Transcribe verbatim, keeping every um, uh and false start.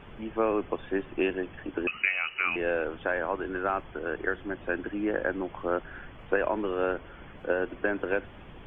Ivo, bassist, Erik, gitarist. Uh, zij hadden inderdaad uh, eerst met zijn drieën en nog uh, twee andere uh, de band de rest